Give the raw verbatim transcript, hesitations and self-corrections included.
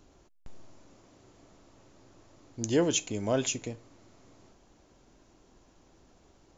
девочки и мальчики